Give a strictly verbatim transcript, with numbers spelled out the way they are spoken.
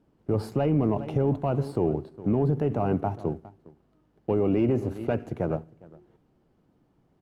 Your slain were not killed by the sword, nor did they die in battle, or your leaders have fled together.